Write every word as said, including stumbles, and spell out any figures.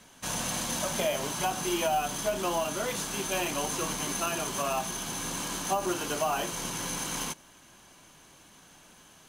Okay, we've got the uh, treadmill on a very steep angle so we can kind of uh, hover the device.